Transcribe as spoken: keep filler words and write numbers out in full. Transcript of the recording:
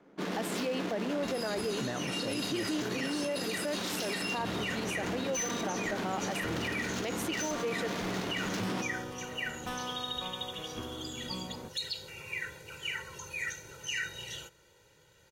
अस्यै परियोजनायै पृथिवी premiere research संस्थाभिः सहयोगं प्राप्तः अस्ति। मेक्सिको देश